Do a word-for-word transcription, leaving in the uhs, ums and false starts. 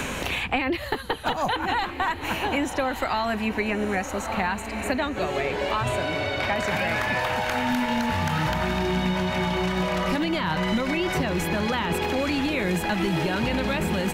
And oh. in store for all of you for Young and Restless cast. So don't go away. Awesome. You guys are great. Coming up, Marie toasts the last forty years of the Young and the Restless